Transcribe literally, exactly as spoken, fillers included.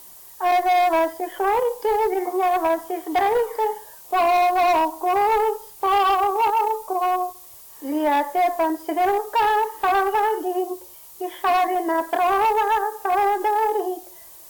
А ви ваші шойте, від мене ваші ждайте, полоку, полоку. Віяте пан свілка, паладін, і шаві направо подарить.